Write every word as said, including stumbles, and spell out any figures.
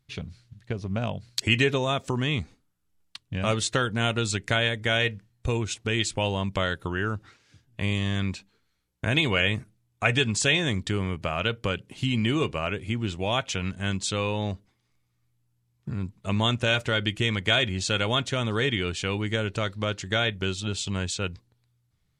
because of Mel. He did a lot for me. Yeah. I was starting out as a kayak guide post-baseball umpire career. And anyway, I didn't say anything to him about it, but he knew about it. He was watching. And so a month after I became a guide, he said, I want you on the radio show. We got to talk about your guide business. And I said,